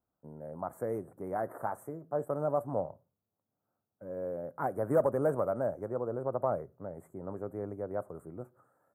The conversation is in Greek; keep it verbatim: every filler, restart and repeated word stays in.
η Μαρσέη και η ΑΕΚ χάσει, πάει στον ένα βαθμό. Ε, α, για δύο αποτελέσματα, ναι. Για δύο αποτελέσματα πάει. Ναι, ισχύει. Νομίζω ότι έλεγε διάφοροι φίλοι.